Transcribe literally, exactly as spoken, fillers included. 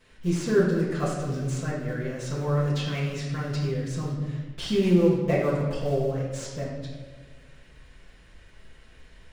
He served in the customs in Siberia, somewhere on the Chinese frontier, some puny little beggar of a Pole, I expect.